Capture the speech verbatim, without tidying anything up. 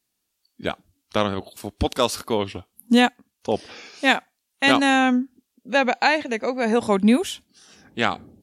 Ja, daarom heb ik voor podcast gekozen. Ja. Top. Ja, en ja. Uh, we hebben eigenlijk ook wel heel groot nieuws. Ja,